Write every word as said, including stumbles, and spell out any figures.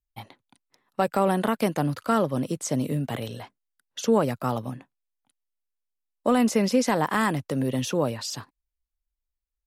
vaikka olen rakentanut kalvon itseni ympärille, suojakalvon. Olen sen sisällä äänettömyyden suojassa,